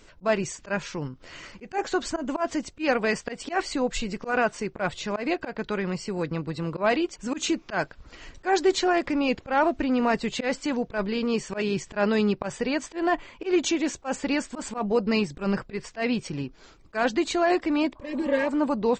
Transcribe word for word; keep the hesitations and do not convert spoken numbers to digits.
Борис Страшун. Итак, собственно, двадцать первая статья Всеобщей декларации прав человека, о которой мы сегодня будем говорить, звучит так. Каждый человек имеет право принимать участие в управлении своей страной непосредственно или через посредство свободно избранных представителей. Каждый человек имеет право равного доступа